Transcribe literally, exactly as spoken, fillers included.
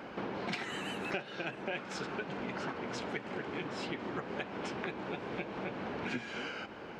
It's an experience, you're right.